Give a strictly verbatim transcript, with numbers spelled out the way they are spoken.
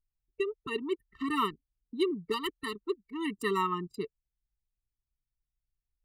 تم پٔرمٕتۍ کھران یم غلط طرفہٕ گٲڑۍ چلاوان چھ۔